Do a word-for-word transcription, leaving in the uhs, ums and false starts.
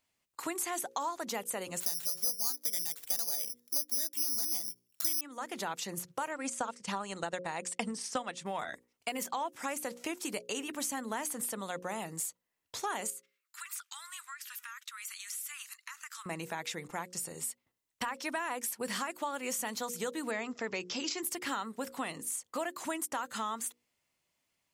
Quince has all the jet-setting essentials you'll want for your next getaway, like European linen, premium luggage options, buttery soft Italian leather bags, and so much more. And is all priced at fifty to eighty percent less than similar brands. Plus, Quince only works with factories that use safe and ethical manufacturing practices. Pack your bags with high-quality essentials you'll be wearing for vacations to come with Quince. Go to quince dot com.